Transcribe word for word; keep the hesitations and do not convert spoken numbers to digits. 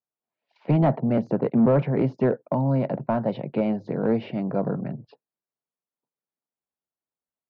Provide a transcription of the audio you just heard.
Finn admits that the inverter is their only advantage against the Russian government.